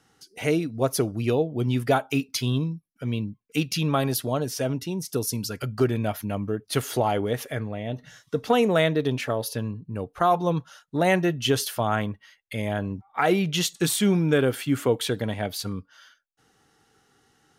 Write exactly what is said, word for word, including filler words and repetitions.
hey, what's a wheel when you've got eighteen? I mean, eighteen minus one is seventeen, still seems like a good enough number to fly with and land. The plane landed in Charleston, no problem, landed just fine. And I just assume that a few folks are going to have some